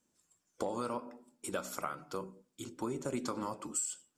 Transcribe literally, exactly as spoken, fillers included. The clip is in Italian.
Povero ed affranto, il poeta ritornò a Tus.